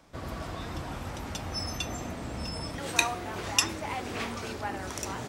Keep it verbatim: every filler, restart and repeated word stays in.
Welcome back to Edmund G. Weather Plus.